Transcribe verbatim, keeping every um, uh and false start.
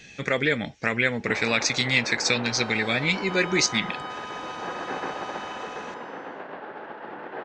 проблему, проблему профилактики неинфекционных заболеваний и борьбы с ними.